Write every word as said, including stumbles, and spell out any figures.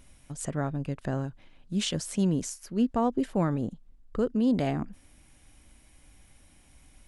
said Robin Goodfellow. "You shall see me sweep all before me. Put me down."